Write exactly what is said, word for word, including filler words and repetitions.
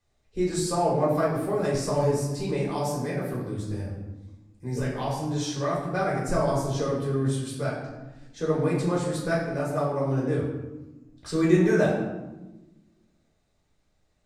He just saw one fight before that, he saw his teammate Austin Vanderford lose to him. And he's like, Austin just shrugged him out. I could tell Austin showed him too much respect. Showed him way too much respect, and that's not what I'm going to do. So he didn't do that.